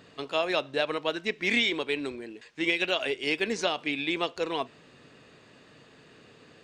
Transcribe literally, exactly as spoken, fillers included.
ලංකාවේ අධ්‍යාපන පද්ධතිය පිරීම පෙන්වුම් වෙන්නේ. ඉතින් ඒකට ඒක නිසා අපි ඉල්ලීමක් කරනවා